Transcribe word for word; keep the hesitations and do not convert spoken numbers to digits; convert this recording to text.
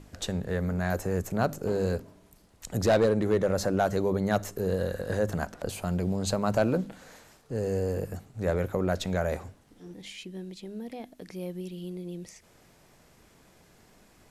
ችን የምናያት እህት ናት እግዚአብሔር እንዲሁ የደረሰላት የጎበኛት እህት ናት እሷን ደግሞ እንሰማታለን እግዚአብሔር ከሁላችን ጋር ይሁን እሺ በመጀመሪያ እግዚአብሔር ይሄንን የምስ